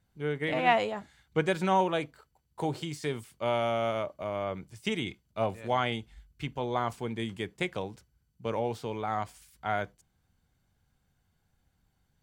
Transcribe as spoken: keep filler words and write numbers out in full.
Do you agree yeah, with yeah, that? Yeah, yeah. But there's no like cohesive uh, um, theory of yeah. why people laugh when they get tickled, but also laugh at